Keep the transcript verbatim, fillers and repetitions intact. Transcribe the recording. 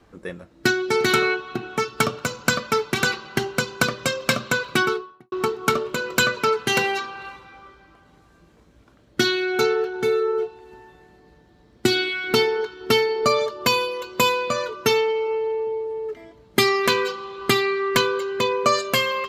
¿entiendes?